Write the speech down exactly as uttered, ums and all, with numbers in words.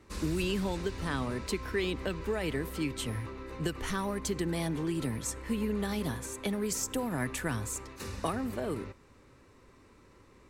We hold the power to create a brighter future. The power to demand leaders who unite us and restore our trust. Our vote